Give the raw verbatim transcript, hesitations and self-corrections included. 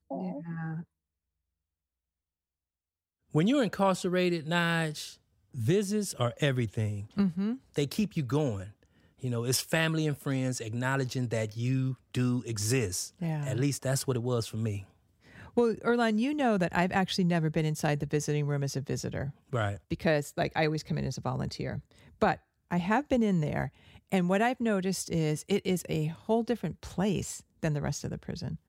Yeah. When you're incarcerated, Nige, visits are everything. Mm-hmm. They keep you going. You know, it's family and friends acknowledging that you do exist. Yeah. At least that's what it was for me. Well, Earlonne, you know that I've actually never been inside the visiting room as a visitor. Right. Because, like, I always come in as a volunteer. But I have been in there, and what I've noticed is it is a whole different place than the rest of the prison.